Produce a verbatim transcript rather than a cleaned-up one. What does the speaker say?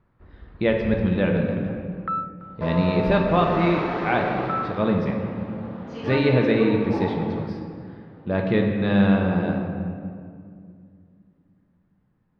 يعتمد من لعبة لعبة. يعني ثيرد بارتي عادي شغالين زين زيها زي بلاي ستيشن اكس بوكس، لكن